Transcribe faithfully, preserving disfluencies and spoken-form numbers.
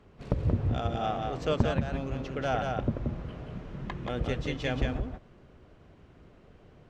ఉత్సవ కార్యక్రమం గురించి కూడా మనం చర్చించాము.